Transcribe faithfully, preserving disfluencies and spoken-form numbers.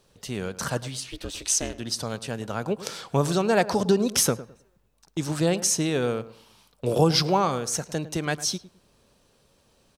été euh, traduit suite au succès de l'Histoire naturelle des dragons. On va vous emmener à la cour d'Onyx et vous verrez que c'est, euh, on rejoint euh, certaines thématiques